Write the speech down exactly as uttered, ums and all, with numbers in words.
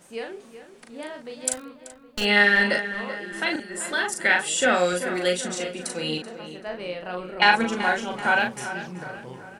And finally, this last graph shows the relationship between average and marginal product